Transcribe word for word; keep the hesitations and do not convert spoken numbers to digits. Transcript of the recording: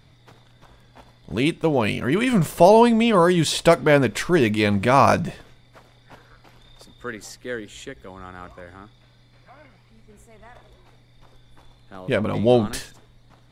Lead the way. Are you even following me, or are you stuck behind the tree again? God. Some pretty scary shit going on out there, huh? You can say that. Hell, yeah, but I won't. Honest,